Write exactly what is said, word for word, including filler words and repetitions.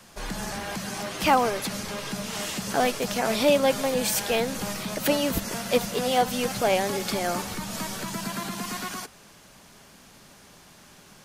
Coward. I like the coward. Hey, like my new skin? If any, if any of you play Undertale.